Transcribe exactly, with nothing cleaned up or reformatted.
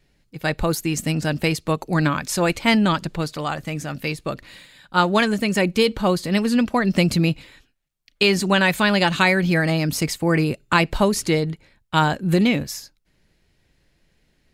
if I post these things on Facebook or not. So I tend not to post a lot of things on Facebook. Uh, one of the things I did post, and it was an important thing to me, is when I finally got hired here in A M six forty, I posted uh, the news.